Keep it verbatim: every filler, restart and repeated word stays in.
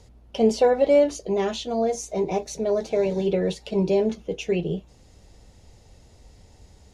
Conservatives, nationalists and ex-military leaders condemned the treaty.